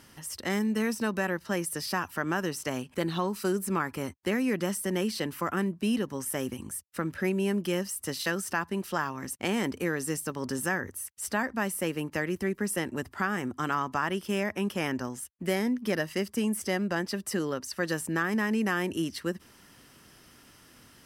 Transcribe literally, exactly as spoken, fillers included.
And there's no better place to shop for Mother's Day than Whole Foods Market. They're your destination for unbeatable savings, from premium gifts to show-stopping flowers and irresistible desserts. Start by saving thirty-three percent with Prime on all body care and candles. Then get a fifteen-stem bunch of tulips for just nine ninety-nine each with